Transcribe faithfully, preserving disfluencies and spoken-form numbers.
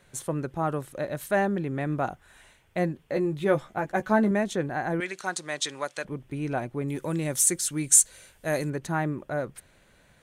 It's from the part of a, a family member. And, and yo, I, I can't imagine. I, I really can't imagine what that would be like when you only have six weeks uh, in the time uh,